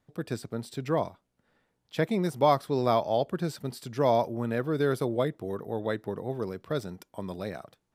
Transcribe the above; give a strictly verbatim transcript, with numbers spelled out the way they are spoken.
participants to draw. Checking this box will allow all participants to draw whenever there is a whiteboard or whiteboard overlay present on the layout.